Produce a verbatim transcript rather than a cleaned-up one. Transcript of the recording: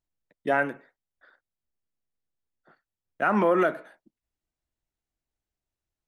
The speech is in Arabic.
يعني يا عم اقول لك،